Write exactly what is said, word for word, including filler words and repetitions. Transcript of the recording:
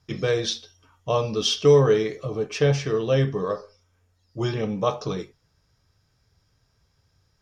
Based on the story of a Cheshire labourer, William Buckley.